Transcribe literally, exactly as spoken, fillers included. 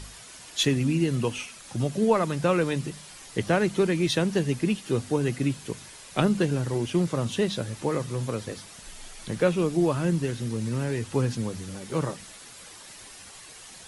se divide en dos. Como Cuba, lamentablemente, está la historia que dice antes de Cristo, después de Cristo, antes de la Revolución Francesa, después de la Revolución Francesa. En el caso de Cuba, antes del cincuenta y nueve, después del cincuenta y nueve. Qué horror.